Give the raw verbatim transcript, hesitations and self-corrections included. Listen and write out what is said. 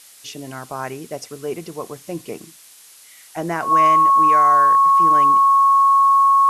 in our body that's related to what we're thinking. And that when we are feeling